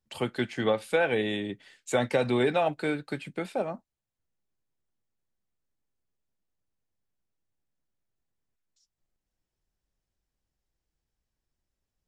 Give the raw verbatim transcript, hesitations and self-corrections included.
truc que tu vas faire et c'est un cadeau énorme que, que tu peux faire, hein.